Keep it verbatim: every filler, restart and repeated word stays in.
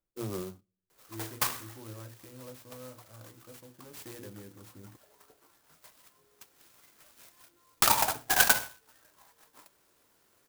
Uhum. E isso aqui, tipo, eu acho que é em relação à educação financeira mesmo, assim.